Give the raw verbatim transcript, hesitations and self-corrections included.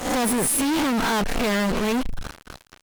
Doesn't see him, apparently.